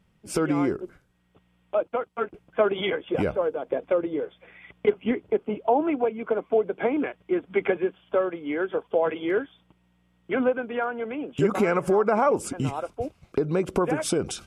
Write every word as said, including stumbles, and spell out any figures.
thirty years. Uh, thirty years, yeah, yeah. Sorry about that, thirty years. If you if the only way you can afford the payment is because it's thirty years or forty years, you're living beyond your means. You're you can't afford the house. It makes perfect exactly. sense.